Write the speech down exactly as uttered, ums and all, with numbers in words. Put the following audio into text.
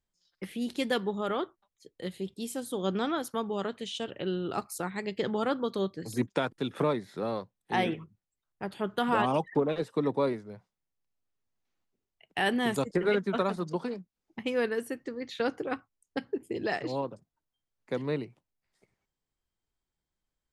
في كده بهارات في كيسة صغننة اسمها بهارات الشرق الأقصى، حاجة كده، بهارات دي بطاطس. بتاعت الفرايز، اه هي دي. أيوة، هتحطها ده عليه. عراق كويس، كله كويس ده. أنا ست متأكدة ان بيت انت بتعرفي شاطرة. تطبخي؟ أيوة، أنا ست بيت شاطرة. متقلقش. واضح. كملي.